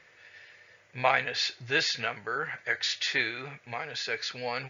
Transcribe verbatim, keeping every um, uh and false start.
minus this number, x two minus x one,